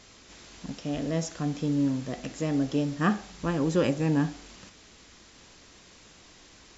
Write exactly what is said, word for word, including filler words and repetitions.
Okay, let's continue the exam again !huh! why also exam ah